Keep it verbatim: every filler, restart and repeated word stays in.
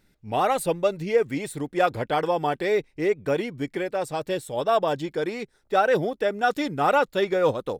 મારા સંબંધીએ વીસ રૂપિયા ઘટાડવા માટે એક ગરીબ વિક્રેતા સાથે સોદાબાજી કરી ત્યારે હું તેમનાથી નારાજ થઈ ગયો હતો.